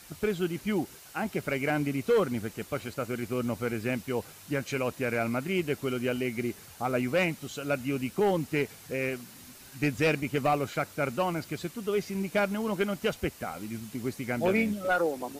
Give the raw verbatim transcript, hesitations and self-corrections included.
ha preso di più anche fra i grandi ritorni, perché poi c'è stato il ritorno per esempio di Ancelotti al Real Madrid, quello di Allegri alla Juventus, l'addio di Conte, eh, De Zerbi che va allo Shakhtar Donetsk. Se tu dovessi indicarne uno che non ti aspettavi di tutti questi cambiamenti. Mourinho alla Roma.